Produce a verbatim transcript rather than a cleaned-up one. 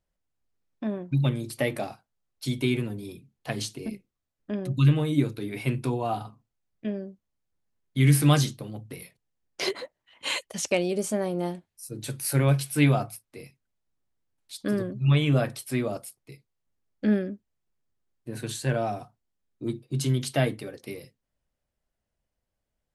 うん。どこに行きたいか聞いているのに対しうん。て、うん。どこでもいいよという返答はうん。許すまじと思って、確かに許せないね。そうちょっとそれはきついわ、つって、ちょっとどこうん。でもいいわ、きついわ、つって。うん。で、そしたら、う、うちに来たいって言われて、